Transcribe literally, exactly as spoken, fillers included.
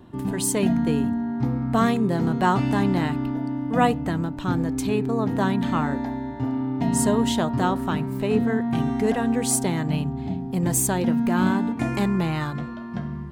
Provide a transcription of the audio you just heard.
forsake thee. Bind them about thy neck, write them upon the table of thine heart. So shalt thou find favor and good understanding in the sight of God and man.